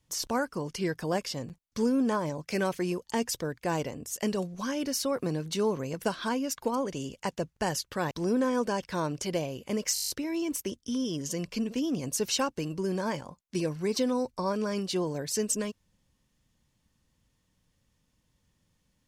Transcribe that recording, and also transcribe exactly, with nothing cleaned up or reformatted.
sparkle to your collection, Blue Nile can offer you expert guidance and a wide assortment of jewelry of the highest quality at the best price. Blue Nile dot com today and experience the ease and convenience of shopping Blue Nile, the original online jeweler since nineteen